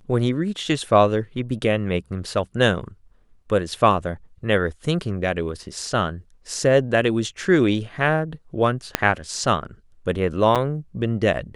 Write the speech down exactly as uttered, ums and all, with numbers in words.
When he reached his father, he began making himself known. But his father, never thinking that it was his son, said that it was true he had once had a son, but he had long been dead.